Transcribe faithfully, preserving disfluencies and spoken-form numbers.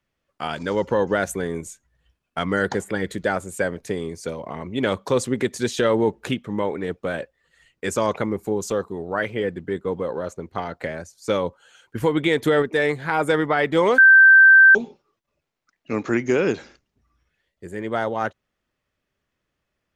uh, Noah Pro Wrestling's American Slam two thousand seventeen. So, um, you know, closer we get to the show, we'll keep promoting it, but it's all coming full circle right here at the Big Gold Belt Wrestling Podcast. So before we get into everything, how's everybody doing? Doing pretty good. Is anybody watching?